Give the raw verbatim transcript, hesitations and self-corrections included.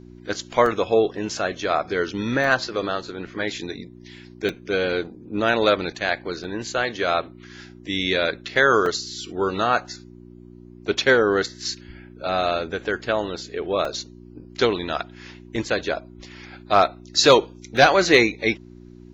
That's part of the whole inside job. There's massive amounts of information that, you, that the nine eleven attack was an inside job. The uh, terrorists were not the terrorists uh, that they're telling us it was. Totally not. Inside job. Uh, so that was a, a